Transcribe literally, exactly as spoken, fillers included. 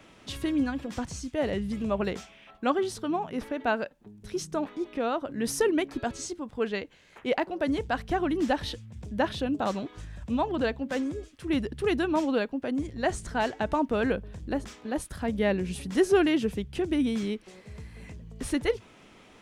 féminins qui ont participé à la vie de Morlaix. L'enregistrement est fait par Tristan Icor, le seul mec qui participe au projet, et accompagné par Caroline Darch- Darchen, pardon, membre de la compagnie, tous les, deux, tous les deux membres de la compagnie L'Astral à Paimpol. L'As- L'Astragal, je suis désolée, je fais que bégayer. C'était